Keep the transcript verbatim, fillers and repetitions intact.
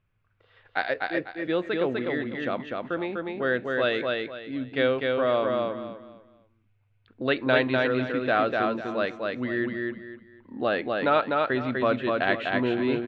I, I, it, it feels like feels a like weird, weird jump, jump for me, for me where it's, where it's like, like you go, go from, from late nineties, early two thousands, like, like weird, weird, like, like not not crazy, crazy budget, budget action, action movie,